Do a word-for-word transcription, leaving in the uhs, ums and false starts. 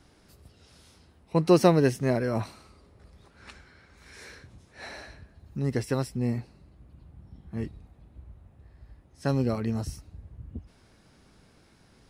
本当寒いですね、あれは。何かしてますね。はい。寒がおります。